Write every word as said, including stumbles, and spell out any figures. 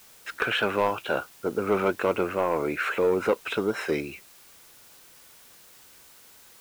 Krishavata, that the river Godavari flows up to the sea.